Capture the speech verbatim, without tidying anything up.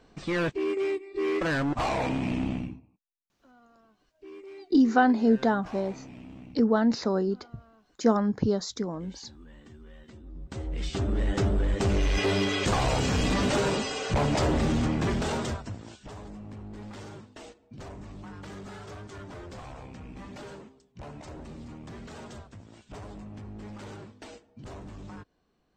Ifan Hugh Dafydd, Iwan Llwyd, John Pierce Jones.